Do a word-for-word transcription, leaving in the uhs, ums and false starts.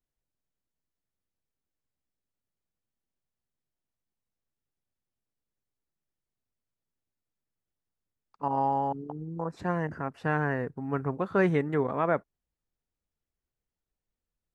อ๋อใช่ครับใช่ผมเหมือนผมก็เคยเห็นอยู่อะว่าแบบ